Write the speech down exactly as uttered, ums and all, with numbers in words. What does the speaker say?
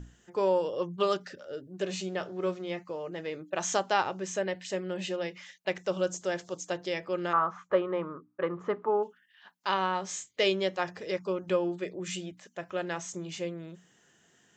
jako vlk drží na úrovni jako, nevím, prasata, aby se nepřemnožili, tak tohle je v podstatě jako na stejném principu a stejně tak jako jdou využít takhle na snížení